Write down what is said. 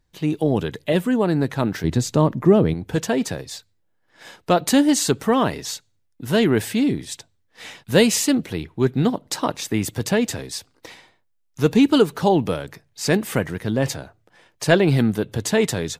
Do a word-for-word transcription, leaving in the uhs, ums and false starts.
he ordered everyone in the country to start growing potatoes. But to his surprise, they refused. They simply would not touch these potatoes. The people of Kolberg sent Frederick a letter, telling him that potatoes